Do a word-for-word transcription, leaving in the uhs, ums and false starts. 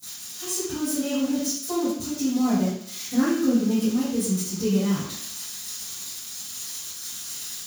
I suppose the neighborhood is full of plenty more of it, and I'm going to make it my business to dig it out.